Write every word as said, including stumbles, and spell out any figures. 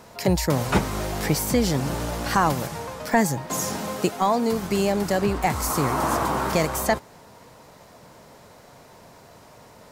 Control, precision, power, presence. The all-new B M W X Series. Get accepted.